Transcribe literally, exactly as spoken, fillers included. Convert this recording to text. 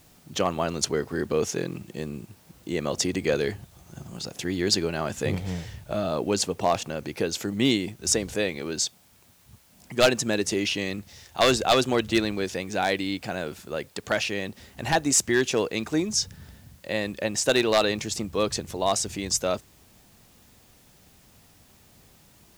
John Wineland's work. We were both in, in E M L T together. What was that, three years ago now, I think, mm-hmm. uh, was Vipassana. Because for me, the same thing. It was, got into meditation. I was I was more dealing with anxiety, kind of like depression, and had these spiritual inklings, and, and studied a lot of interesting books and philosophy and stuff.